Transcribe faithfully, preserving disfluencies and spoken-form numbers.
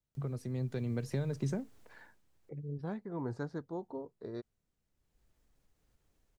conocimiento en inversiones, quizá. Eh, ¿Sabes que comencé hace poco? Eh,